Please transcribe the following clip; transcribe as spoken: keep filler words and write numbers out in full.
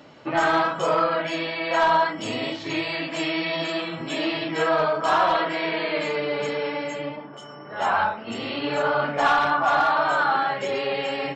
না করিয়া নিশিদিন নিজ ঘরে রাখিও তাহার